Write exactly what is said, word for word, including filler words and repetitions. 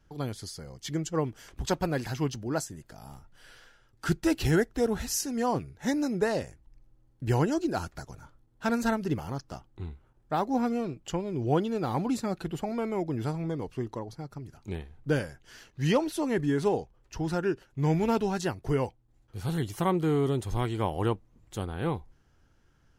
하고 다녔었어요. 지금처럼 복잡한 날이 다시 올지 몰랐으니까. 그때 계획대로 했으면 했는데 면역이 나았다거나 하는 사람들이 많았다. 음. 라고 하면 저는 원인은 아무리 생각해도 성매매 혹은 유사성매매 없어질 거라고 생각합니다. 네. 네. 위험성에 비해서 조사를 너무나도 하지 않고요. 사실 이 사람들은 조사하기가 어렵잖아요.